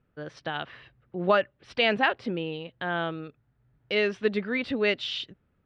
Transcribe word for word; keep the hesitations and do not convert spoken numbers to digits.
this stuff, what stands out to me um, is the degree to which